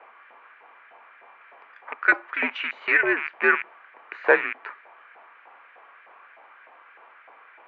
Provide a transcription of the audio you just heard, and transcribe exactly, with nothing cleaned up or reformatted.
А как включить сервис Сберсалют?